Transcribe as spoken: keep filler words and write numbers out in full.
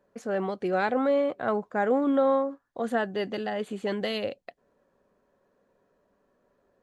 eso de motivarme a buscar uno, o sea, desde la decisión de